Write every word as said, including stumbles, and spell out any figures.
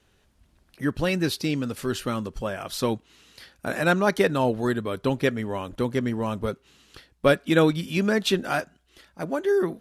you're playing this team in the first round of the playoffs. So, and I'm not getting all worried about it. Don't get me wrong. Don't get me wrong. But, but you know, you, you mentioned, I, I wonder